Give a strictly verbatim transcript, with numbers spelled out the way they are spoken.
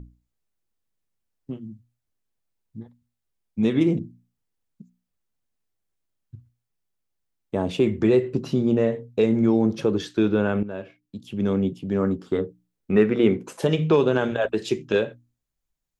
Hı. Ne ne bileyim. Yani şey Brad Pitt'in yine en yoğun çalıştığı dönemler iki bin on-iki bin on iki. Ne bileyim Titanic de o dönemlerde çıktı.